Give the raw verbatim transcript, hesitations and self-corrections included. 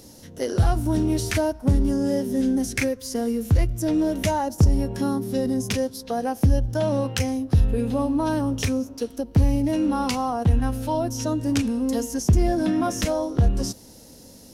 They love when you're stuck, when you live in the script. Sell you victimhood vibes till your confidence dips. But I flipped the whole game, rewrote my own truth. Took the pain in my heart and I forged something new. Test the steel in my soul, let the